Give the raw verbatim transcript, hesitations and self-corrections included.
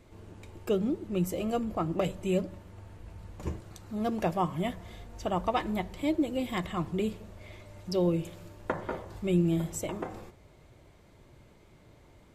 cứng mình sẽ ngâm khoảng bảy tiếng, ngâm cả vỏ nhé. Sau đó các bạn nhặt hết những cái hạt hỏng đi, rồi mình sẽ